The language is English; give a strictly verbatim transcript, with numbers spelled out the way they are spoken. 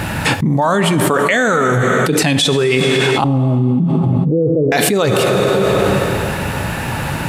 Margin for error, potentially, um, I feel like